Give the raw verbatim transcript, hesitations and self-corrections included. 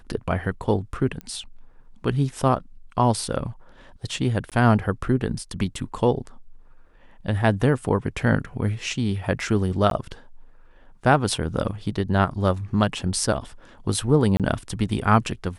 affected by her cold prudence, but he thought also that she had found her prudence to be too cold, and had therefore returned where she had truly loved. Vavasor, though he did not love much himself, was willing enough to be the object of